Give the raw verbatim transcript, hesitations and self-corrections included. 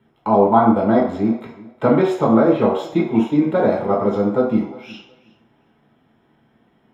El Banc de Mèxic també estableix els tipus d'interès representatius.